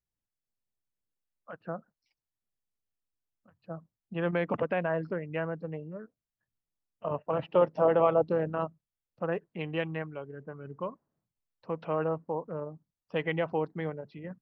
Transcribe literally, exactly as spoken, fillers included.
अच्छा। अच्छा। जिन्हें मेरे को पता है नाइल तो इंडिया में तो नहीं है। फर्स्ट और थर्ड वाला तो है ना, थोड़ा इंडियन नेम लग रहा था मेरे को। तो थर्ड और सेकंड या फोर्थ में ही होना चाहिए।